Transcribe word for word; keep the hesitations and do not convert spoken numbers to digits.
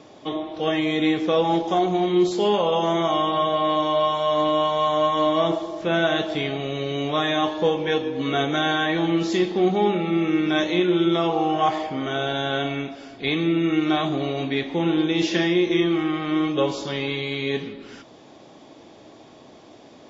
الطير فوقهم صافات ويقبضن ما يمسكهن إلا الرحمن إنه بكل شيء بصير.